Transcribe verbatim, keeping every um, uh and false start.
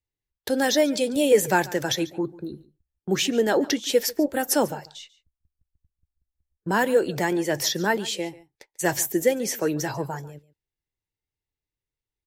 To narzędzie nie jest warte waszej kłótni. Musimy nauczyć się współpracować. Mario i Dani zatrzymali się, zawstydzeni swoim zachowaniem.